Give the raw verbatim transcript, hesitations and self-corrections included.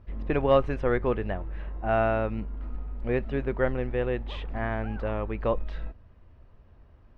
It's been a while since I recorded now. Um, we went through the Gremlin village and uh, we got